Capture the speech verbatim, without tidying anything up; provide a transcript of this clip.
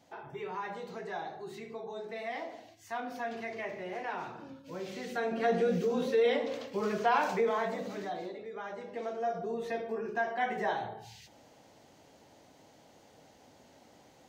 विभाजित हो जाए उसी को बोलते हैं सम संख्या कहते हैं ना। वैसी संख्या जो दो से पूर्णता विभाजित हो जाए, यानी विभाजित के मतलब दो से पूर्णता कट जाए।